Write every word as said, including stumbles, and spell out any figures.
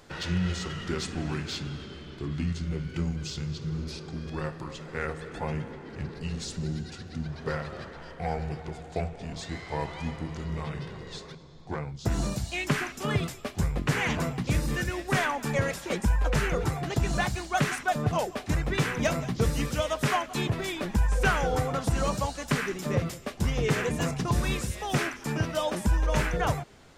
Genius of desperation, the Legion of Doom sends new school rappers Half Pint and E-Smooth to do battle, armed with the funkiest hip-hop group of the nineties, Ground Zero. Incomplete! Ground Zero. Into the new realm, Eric Case, a theory. Looking back in retrospect, oh, could it be? Yup, the future of the funky beat. Zone of zero funkativity, baby. Yeah, this is Cool E-Smooth for those who don't know.